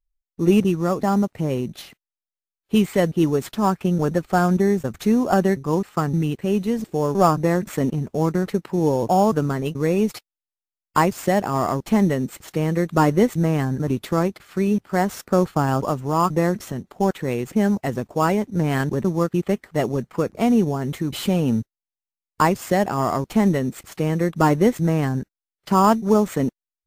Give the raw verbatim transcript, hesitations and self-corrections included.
Leedy wrote on the page. He said he was talking with the founders of two other GoFundMe pages for Robertson in order to pool all the money raised. "I set our attendance standard by this man." The Detroit Free Press profile of Robertson portrays him as a quiet man with a work ethic that would put anyone to shame. "I set our attendance standard by this man," Todd Wilson,